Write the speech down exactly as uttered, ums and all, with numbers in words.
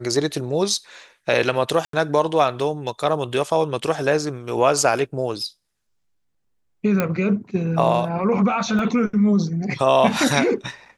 جزيرة الموز. آه، لما تروح هناك برضو عندهم كرم الضيافة، أول ما تروح لازم يوزع عليك موز. ايه ده بجد؟ اه. آه، اروح بقى عشان اكل الموز هناك. اه.